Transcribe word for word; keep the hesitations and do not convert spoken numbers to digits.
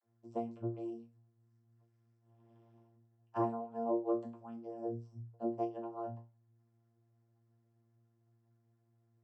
Same for me. I don't know what the point is of hanging on.